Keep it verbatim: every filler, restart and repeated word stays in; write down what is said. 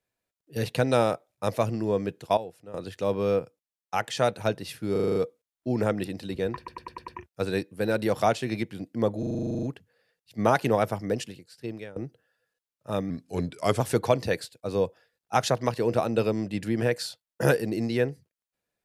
Ja, ich kann da einfach nur mit drauf. Ne? Also ich glaube, Akshat halte ich für unheimlich intelligent. Also der, wenn er dir auch Ratschläge gibt, die sind immer gut. Ich mag ihn auch einfach menschlich extrem gern. Ähm, und einfach für Kontext. Also Akshat macht ja unter anderem die Dreamhacks in Indien.